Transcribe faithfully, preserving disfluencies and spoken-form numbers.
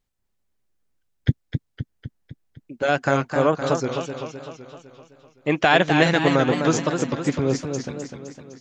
ده كان قرار قذر. انت عارف ان احنا كنا هنتبسط اكتر بكتير في المدرسة.